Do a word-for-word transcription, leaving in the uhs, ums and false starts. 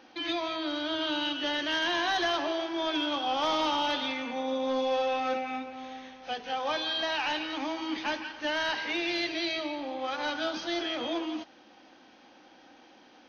جندنا لهم الغالبون فتول عنهم حتى حين وأبصرهم